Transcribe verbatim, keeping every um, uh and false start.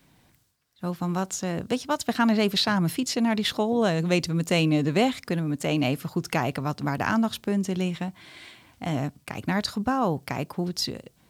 Zo van, wat, uh, weet je wat, we gaan eens even samen fietsen naar die school. Uh, weten we meteen uh, de weg, kunnen we meteen even goed kijken wat, waar de aandachtspunten liggen. Uh, kijk naar het gebouw, kijk hoe het... Uh,